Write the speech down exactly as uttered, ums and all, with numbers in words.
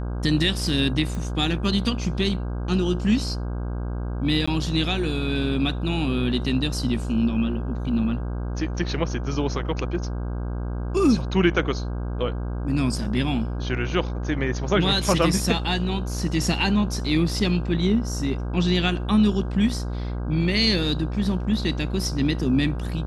Tender se défouffe pas. La plupart du temps, tu payes un euro de plus. Mais en général, euh, maintenant, euh, les tenders, ils les font normal, au prix normal. Tu sais que chez moi, c'est deux euros cinquante la pièce. Ouh. Sur tous les tacos. Ouais. Mais non, c'est aberrant. Je le jure, tu sais, mais c'est pour ça que moi, je me prends jamais. C'était ça à Nantes, c'était ça à Nantes et aussi à Montpellier. C'est en général un euro de plus. Mais euh, de plus en plus, les tacos, ils les mettent au même prix